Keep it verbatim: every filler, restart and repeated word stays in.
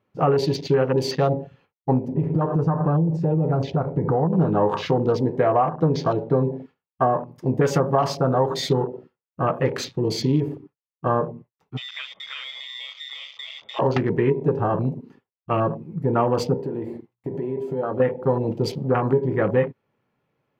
Alles ist zu realisieren. Und ich glaube, das hat bei uns selber ganz stark begonnen, auch schon das mit der Erwartungshaltung. Äh, und deshalb war es dann auch so äh, explosiv. Äh, Hause gebetet haben, äh, genau was natürlich Gebet für Erweckung und das, wir haben wirklich erweckt.